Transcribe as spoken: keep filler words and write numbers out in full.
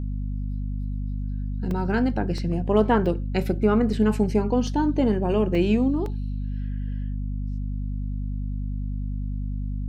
más grande para que se vea. Por lo tanto, efectivamente es una función constante en el valor de i uno